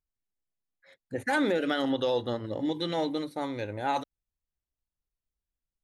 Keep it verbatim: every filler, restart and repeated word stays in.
Ne sanmıyorum ben umudu olduğunu. Umudun olduğunu sanmıyorum ya.